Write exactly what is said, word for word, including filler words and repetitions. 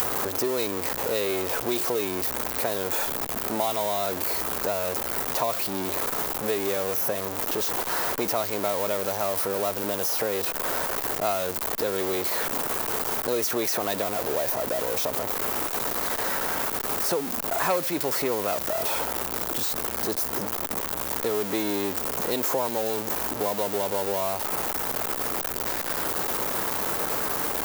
We're doing a weekly kind of monologue, uh, talky video thing, just me talking about whatever the hell for eleven minutes straight, uh, every week. At least weeks when I don't have a Wi-Fi battle or something. So, how would people feel about that? Just, it's, it would be informal, blah, blah, blah, blah, blah.